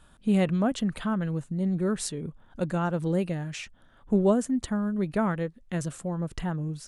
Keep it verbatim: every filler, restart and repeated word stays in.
He had much in common with Ningirsu, a god of Lagash, who was in turn regarded as a form of Tammuz.